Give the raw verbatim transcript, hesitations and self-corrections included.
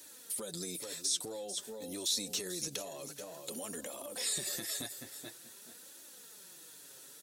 Fred Lee, scroll, and you'll see Carrie the dog, the Wonder Dog.